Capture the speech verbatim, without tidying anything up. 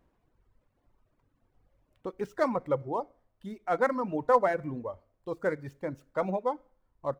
तो इसका मतलब हुआ कि अगर मैं मोटा वायर लूंगा तो उसका रेजिस्टेंस कम होगा और